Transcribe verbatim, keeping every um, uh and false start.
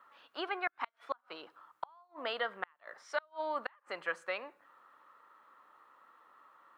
Even your pet Fluffy, all made of matter. So that's interesting.